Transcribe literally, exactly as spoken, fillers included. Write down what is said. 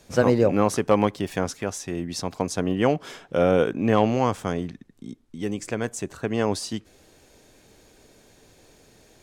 millions. Non, c'est pas moi qui ai fait inscrire ces huit cent trente-cinq millions. Euh, néanmoins, enfin, il, il, Yannick Slamet sait très bien aussi